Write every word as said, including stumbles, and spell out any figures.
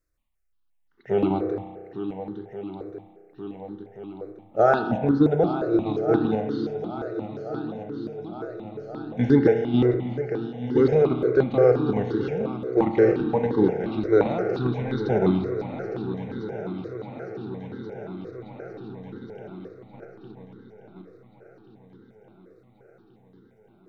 relevante, relevante, relevante, relevante, relevante. Ah, y pues además de los términos, dicen que ahí, dicen que ahí, pues de repente entra la conversación, porque ahí ponen como el chisme de ah, eso es como el...